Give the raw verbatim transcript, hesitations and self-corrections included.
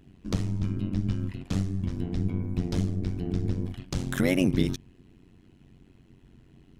Creating beats.